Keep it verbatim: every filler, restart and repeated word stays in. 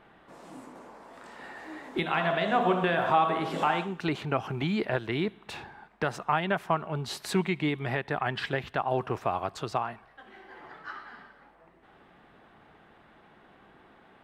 In einer Männerrunde habe ich eigentlich noch nie erlebt, dass einer von uns zugegeben hätte, ein schlechter Autofahrer zu sein.